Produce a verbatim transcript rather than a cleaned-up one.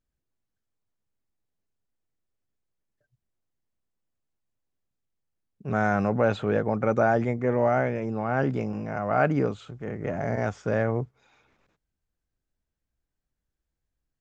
Mano, pues eso voy a contratar a alguien que lo haga y no a alguien, a varios que, que hagan aseo.